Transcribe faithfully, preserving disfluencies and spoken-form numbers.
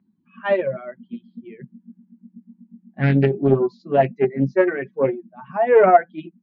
hierarchy here, and it will select it and center it for you. The hierarchy